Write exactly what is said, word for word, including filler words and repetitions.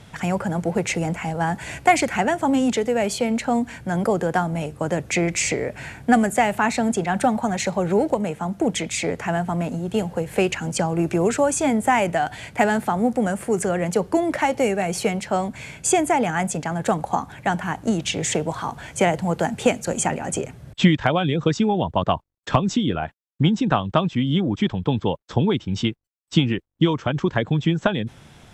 很有可能不会驰援台湾，但是台湾方面一直对外宣称能够得到美国的支持。那么在发生紧张状况的时候，如果美方不支持，台湾方面一定会非常焦虑。比如说，现在的台湾防务部门负责人就公开对外宣称，现在两岸紧张的状况让他一直睡不好。接下来通过短片做一下了解。据台湾联合新闻网报道，长期以来，民进党当局以武拒统动作从未停歇。近日又传出台空军三连。